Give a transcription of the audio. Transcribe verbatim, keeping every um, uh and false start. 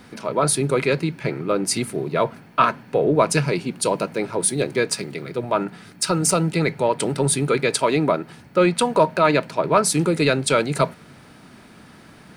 台灣選舉嘅一啲評論似乎有押寶或者係協助特定候選人嘅情形嚟到問親身經歷過總統選舉嘅蔡英文對中國介入台灣選舉嘅印象，以及